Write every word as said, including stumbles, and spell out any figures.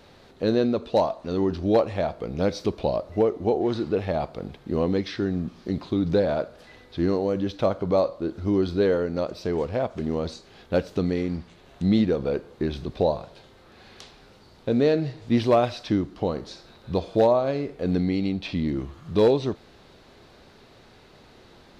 And then the plot. In other words, what happened? That's the plot. What, what was it that happened? You want to make sure and include that. So you don't want to just talk about the, who was there and not say what happened. You want to, that's the main meat of it, is the plot. And then these last two points, the why and the meaning to you. Those are